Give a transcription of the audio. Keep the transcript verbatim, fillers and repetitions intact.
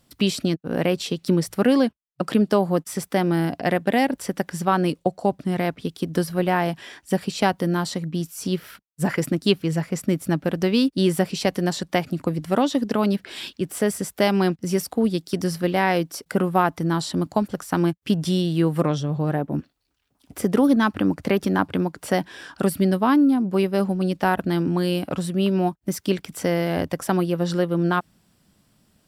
успішні речі, які ми створили. Окрім того, системи РЕБ-РЕР – це так званий окопний реп, який дозволяє захищати наших бійців, захисників і захисниць на передовій і захищати нашу техніку від ворожих дронів. І це системи зв'язку, які дозволяють керувати нашими комплексами під дією ворожого ребу. Це другий напрямок. Третій напрямок – це розмінування бойове гуманітарне. Ми розуміємо, наскільки це так само є важливим напрямком.